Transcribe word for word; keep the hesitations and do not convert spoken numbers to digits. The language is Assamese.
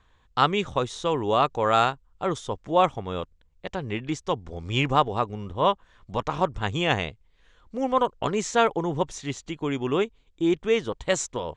আমি শস্য ৰোৱা কৰা আৰু চপোৱাৰ সময়ত এটা নিৰ্দিষ্ট বমিৰ ভাব অহা গোন্ধ বতাহত ভাহি আহে। মোৰ মনত অনিচ্ছাৰ অনুভৱ সৃষ্টি কৰিবলৈ এইটোৱেই যথেষ্ট।